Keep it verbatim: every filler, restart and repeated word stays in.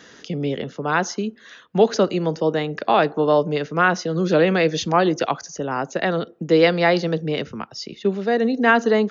meer informatie. Mocht dan iemand wel denken, oh, ik wil wel wat meer informatie, dan hoef je alleen maar even een smiley erachter te laten en dan D M jij ze met meer informatie. Ze hoeven verder niet na te denken